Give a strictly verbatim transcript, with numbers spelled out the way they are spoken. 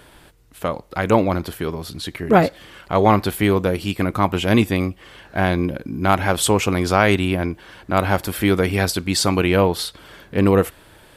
felt. I don't want him to feel those insecurities. Right. I want him to feel that he can accomplish anything and not have social anxiety and not have to feel that he has to be somebody else in order